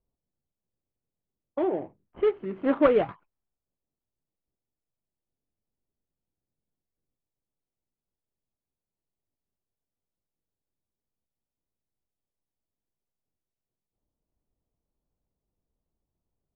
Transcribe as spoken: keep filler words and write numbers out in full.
哦，确实是会呀、